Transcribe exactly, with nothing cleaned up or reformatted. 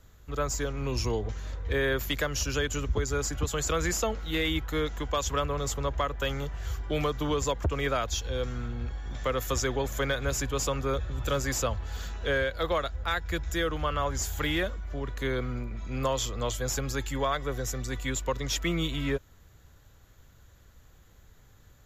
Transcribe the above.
no jogo. Uh, ficamos sujeitos depois a situações de transição e é aí que, que o Passos Brandão na segunda parte tem uma, duas oportunidades um, para fazer o gol, foi na, na situação de, de transição. Uh, agora, há que ter uma análise fria, porque um, nós, nós vencemos aqui o Águeda, vencemos aqui o Sporting de Espinho e